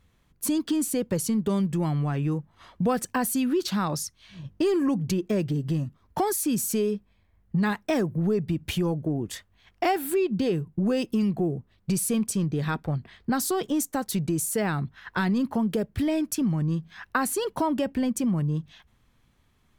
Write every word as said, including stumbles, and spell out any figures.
thinking say person don do am wayo, but as he reach house, he look the egg again, come see say na egg wey be pure gold. Every day wey in go, the same thing dey happen. Na so in start to dey sell am and in come get plenty money. As in come get plenty money,